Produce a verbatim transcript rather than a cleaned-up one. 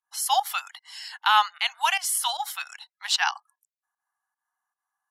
Soul food. Um, and what is soul food, Michelle?